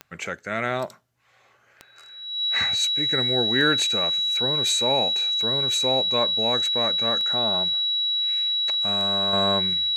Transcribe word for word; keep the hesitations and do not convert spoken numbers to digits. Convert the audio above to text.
We'll check that out. Speaking of more weird stuff, Throne of Salt, throne of salt dot blogspot dot com. Um,